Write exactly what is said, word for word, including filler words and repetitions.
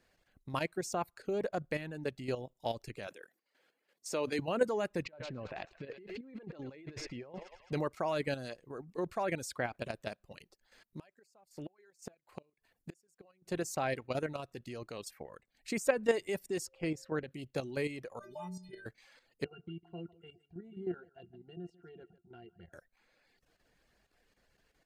Microsoft could abandon the deal altogether. So they wanted to let the judge know that, that if you even delay this deal, then we're probably gonna we're, we're probably gonna scrap it at that point. Microsoft's lawyer said, quote, "This is going to decide whether or not the deal goes forward." She said that if this case were to be delayed or lost here, it would be, quote, "a three-year administrative nightmare."